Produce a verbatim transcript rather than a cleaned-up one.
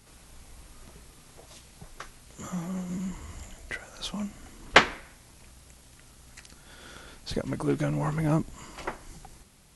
Um, try this one. Just got my glue gun warming up.